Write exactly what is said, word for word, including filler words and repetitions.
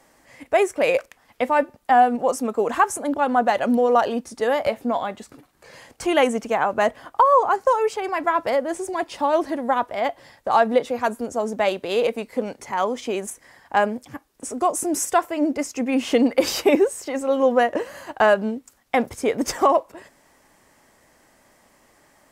Basically, if I, um, what's it called, have something by my bed, I'm more likely to do it. If not, I'm just too lazy to get out of bed. Oh, I thought I would show you my rabbit. This is my childhood rabbit that I've literally had since I was a baby. If you couldn't tell, she's um, got some stuffing distribution issues. She's a little bit um, empty at the top.